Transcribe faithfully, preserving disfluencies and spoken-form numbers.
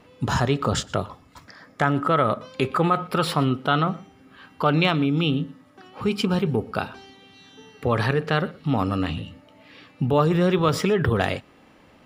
ଭାରି କଷ୍ଟ। ତାଙ୍କର ଏକମାତ୍ର ସନ୍ତାନ କନ୍ୟା ମିମି ହୋଇଛି ଭାରି ବୋକା। ପଢ଼ାରେ ତାର ମନ ନାହିଁ। ବହି ଧରି ବସିଲେ ଢୋଳାଏ।